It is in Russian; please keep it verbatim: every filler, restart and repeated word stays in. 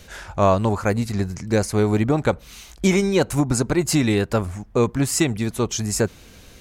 новых родителей для своего ребенка. Или нет, вы бы запретили это? Плюс семь девятьсот шестьдесят